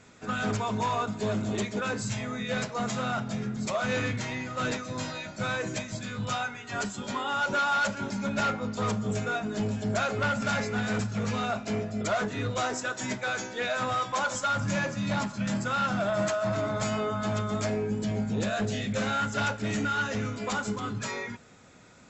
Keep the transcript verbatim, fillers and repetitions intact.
Походка и красивые глаза, своей милой улыбкой ты свела меня с ума. Даже взгляд был хрустальный, как прозрачная стрела. Родилась, а ты как дева под созвездием стрельца. Я тебя заклинаю, посмотри.